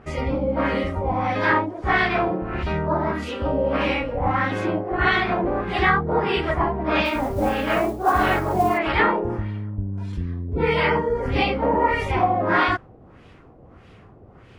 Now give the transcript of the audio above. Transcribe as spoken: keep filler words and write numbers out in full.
Two, three, four, nine, five, one, two, one, two, come cannot believe what's happening. The players are very nice. Newspapers, headlines.